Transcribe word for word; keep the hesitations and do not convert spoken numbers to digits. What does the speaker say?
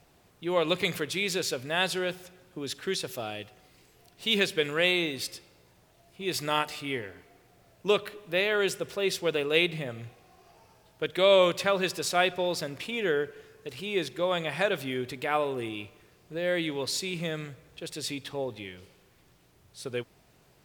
You are looking for Jesus of Nazareth, who was crucified. He has been raised. He is not here. Look, there is the place where they laid him. But go tell his disciples and Peter that he is going ahead of you to Galilee. There you will see him just as he told you." So they